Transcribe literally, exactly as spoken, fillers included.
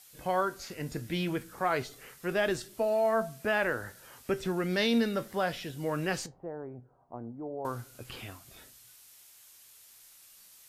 part and to be with Christ, for that is far better. But to remain in the flesh is more necessary on your account.